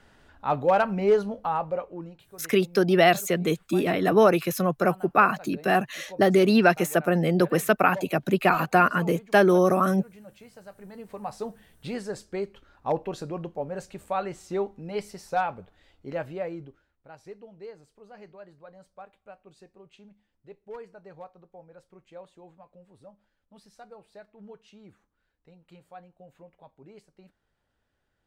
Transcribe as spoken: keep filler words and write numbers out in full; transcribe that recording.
scritto diversi addetti ai lavori che sono preoccupati per la deriva che sta prendendo questa pratica applicata, a detta loro, anche a primeira informação diz respeito ao torcedor do Palmeiras que faleceu nesse sábado. Ele havia ido para as redondezas, para os arredores do Allianz Parque para torcer pelo time. Depois da derrota do Palmeiras para o Chelsea houve uma confusão. Não se sabe ao certo o motivo. Tem quem fala em confronto com a polícia, tem